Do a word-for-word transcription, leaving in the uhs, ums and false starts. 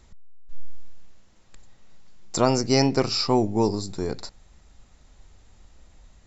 трансгендер шоу голос дуэт